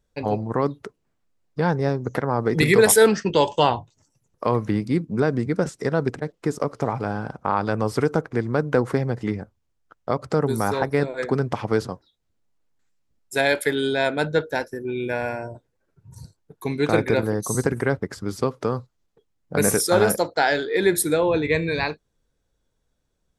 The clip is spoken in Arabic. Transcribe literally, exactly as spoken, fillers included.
هو انت مراد. يعني يعني بتكلم على بقية بيجيب الدفعة. الاسئله مش متوقعه. اه بيجيب، لا بيجيب أسئلة بتركز أكتر على على نظرتك للمادة وفهمك ليها، أكتر ما بالظبط، حاجة ايوه. تكون أنت حافظها. زي في الماده بتاعت ال- الكمبيوتر بتاعت جرافيكس. الكمبيوتر جرافيكس بالظبط اه. أنا بس السؤال يا أنا اسطى بتاع الاليبس ده هو اللي جنن العيال.